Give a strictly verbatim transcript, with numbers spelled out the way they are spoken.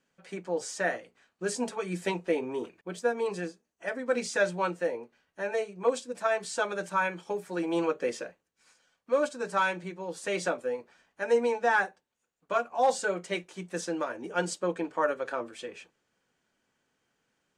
people say. Listen to what you think they mean. Which that means is everybody says one thing, and they, most of the time, some of the time, hopefully mean what they say. Most of the time, people say something, and they mean that, but also take keep this in mind, the unspoken part of a conversation.